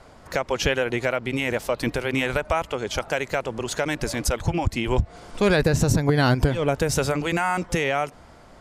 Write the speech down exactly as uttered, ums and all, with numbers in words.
Il capo celere dei carabinieri ha fatto intervenire il reparto che ci ha caricato bruscamente senza alcun motivo. Tu hai la testa sanguinante? Io ho la testa sanguinante.